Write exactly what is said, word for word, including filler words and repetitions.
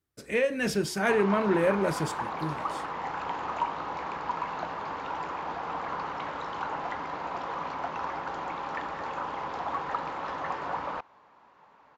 Es necesario, hermano, leer las Escrituras.